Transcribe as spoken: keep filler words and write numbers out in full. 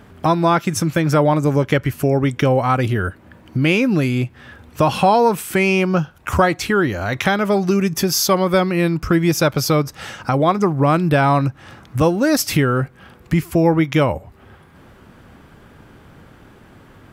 unlocking some things I wanted to look at before we go out of here. Mainly the Hall of Fame criteria. I kind of alluded to some of them in previous episodes. I wanted to run down the list here before we go.